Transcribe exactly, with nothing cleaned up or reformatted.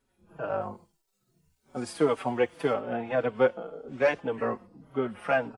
um, I was through from Recteur, and he had a b- great number of good friends.